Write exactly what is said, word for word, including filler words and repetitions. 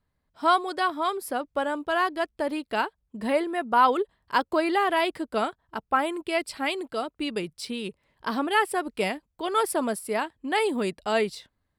हाँ मुदा हमसब परम्परागत तरीका, घैलमे बालू आ कोयला राखि कऽ आ पानि के छानि कऽ पीबैत छी आ हमरासबकेँ कोनो समस्या नहि होइत अछि।